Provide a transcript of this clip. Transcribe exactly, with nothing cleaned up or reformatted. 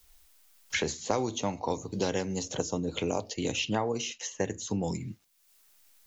Przez cały ciąg owych daremnie straconych lat jaśniałeś w sercu moim.